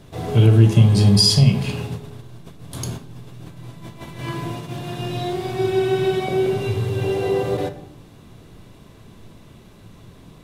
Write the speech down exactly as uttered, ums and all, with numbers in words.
that everything's in sync.